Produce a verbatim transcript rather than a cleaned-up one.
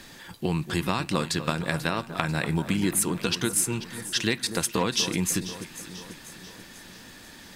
Um Privatleute beim Erwerb einer Immobilie zu unterstützen, schlägt das Deutsche Institut